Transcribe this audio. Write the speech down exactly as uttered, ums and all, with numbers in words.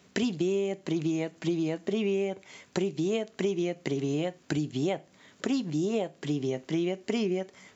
Привет, привет, привет, привет, привет, привет, привет, привет, привет, привет, привет, привет,